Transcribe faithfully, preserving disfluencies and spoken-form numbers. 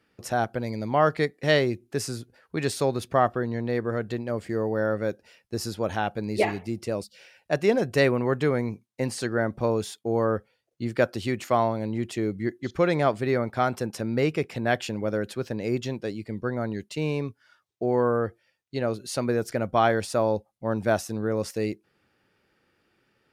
what's happening in the market. Hey, this is, we just sold this property in your neighborhood. Didn't know if you were aware of it. This is what happened. These yeah. are the details. At the end of the day, when we're doing Instagram posts or you've got the huge following on YouTube, you're, you're putting out video and content to make a connection, whether it's with an agent that you can bring on your team or, you know, somebody that's going to buy or sell or invest in real estate.